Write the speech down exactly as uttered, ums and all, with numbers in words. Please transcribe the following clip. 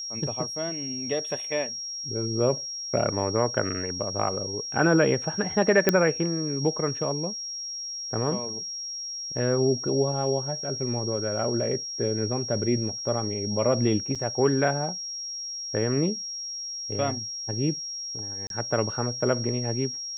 انت حرفيا جايب سخان. بالظبط. فالموضوع كان يبقى صعب أوي. انا لا، فاحنا احنا كده كده رايحين بكره ان شاء الله. ان تمام. شاء الله. آه، وك- وه- وهسأل في الموضوع ده لو لقيت نظام تبريد محترم يبرد لي الكيسة كلها. فاهمني؟ يعني فاهم. هجيب، يعني حتى لو ب خمس تلاف جنيه هجيبه.